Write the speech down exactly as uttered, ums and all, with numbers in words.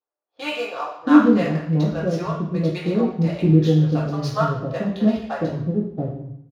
Hier ging auch nach Hier der nach der Kapitulation mit Kapitulation Billigung der mit Billigung englischen der englischen Besatzungsmacht der Unterricht Besatzungsmacht der weiter. Unterricht weiter.